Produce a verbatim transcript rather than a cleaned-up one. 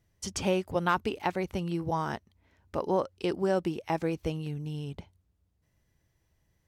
to take will not be everything you want, but will it will be everything you need.